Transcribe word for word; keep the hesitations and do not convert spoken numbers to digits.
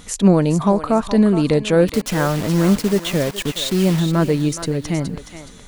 Next morning, Holcroft and Alida drove to town and went to the church which she and her mother used to attend.